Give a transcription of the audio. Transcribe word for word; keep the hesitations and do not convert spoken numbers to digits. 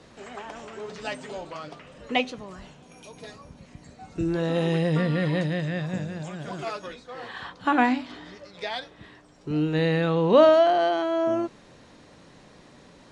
Where would you like to go, Bonnie? Nature Boy. Okay. Le- All right. You got it? Le-